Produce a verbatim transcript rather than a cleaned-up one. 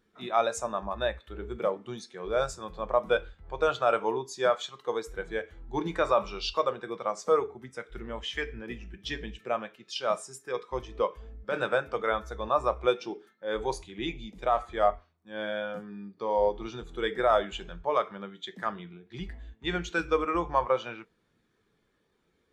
i Alassana Mane, który wybrał duńskie Odense, no to naprawdę potężna rewolucja w środkowej strefie Górnika Zabrze. Szkoda mi tego transferu. Kubica, który miał świetne liczby, dziewięć bramek i trzy asysty, odchodzi do Benevento, grającego na zapleczu włoskiej ligi. Trafia do drużyny, w której gra już jeden Polak, mianowicie Kamil Glik. Nie wiem, czy to jest dobry ruch, mam wrażenie, że